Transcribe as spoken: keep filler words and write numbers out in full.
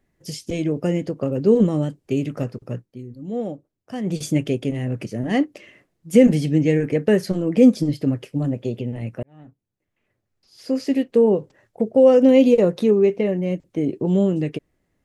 しているお金とかがどう回っているかとかっていうのも管理しなきゃいけないわけじゃない。全部自分でやるわけ。やっぱりその現地の人巻き込まなきゃいけないから。そうすると、ここのエリアは木を植えたよねって思うんだけど、